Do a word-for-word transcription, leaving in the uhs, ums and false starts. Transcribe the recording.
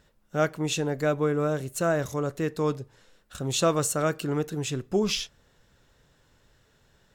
רק מי שנגע בו אלוהי הריצה יכול לתת עוד חמישה ועשרה קילומטרים של פוש.